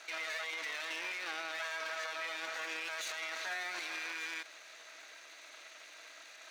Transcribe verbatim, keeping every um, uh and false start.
بغير علم ويتبع كل شيطان